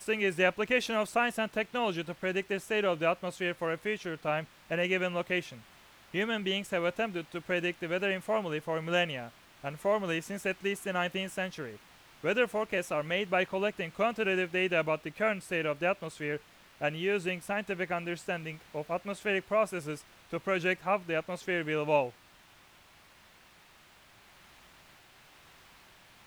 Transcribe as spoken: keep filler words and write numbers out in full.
Forecasting is the application of science and technology to predict the state of the atmosphere for a future time and a given location. Human beings have attempted to predict the weather informally for millennia, and formally since at least the nineteenth century. Weather forecasts are made by collecting quantitative data about the current state of the atmosphere and using scientific understanding of atmospheric processes to project how the atmosphere will evolve.